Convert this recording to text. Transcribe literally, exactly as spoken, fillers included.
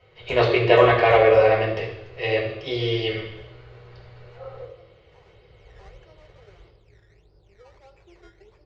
y nos pintaron la cara verdaderamente. Eh, y